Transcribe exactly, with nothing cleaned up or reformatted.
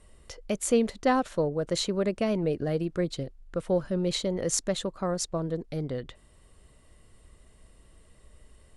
It seemed doubtful whether she would again meet Lady Bridget before her mission as special correspondent ended.